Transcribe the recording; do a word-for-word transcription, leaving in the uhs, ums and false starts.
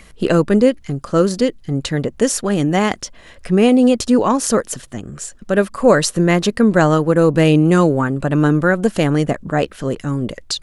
He opened it and closed it and turned it this way and that, commanding it to do all sorts of things. But of course, the magic umbrella would obey no one but a member of the family that rightfully owned it.